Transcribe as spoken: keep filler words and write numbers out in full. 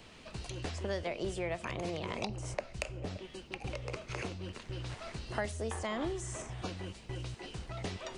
so that they're easier to find in the end. Parsley stems.